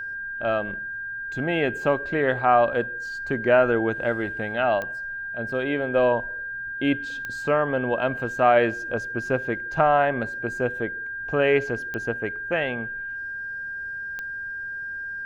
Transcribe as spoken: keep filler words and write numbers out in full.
um, to me it's so clear how it's together with everything else. And so even though each sermon will emphasize a specific time, a specific place, a specific thing,